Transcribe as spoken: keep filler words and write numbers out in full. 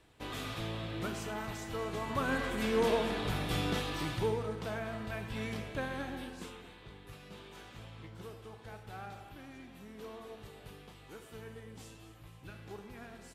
Μέσα στο δωμάτιο την πόρτα να κοιτάς, μικρό το καταφύγιο, δεν θέλεις να κουρνιάς.